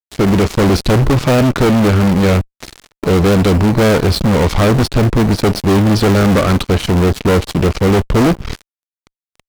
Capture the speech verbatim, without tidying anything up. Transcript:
wir wieder volles Tempo fahren können. Wir haben ja äh, während der Buga ist nur auf halbes Tempo gesetzt wegen dieser Lärmbeeinträchtigung, jetzt läuft es wieder volle Pulle.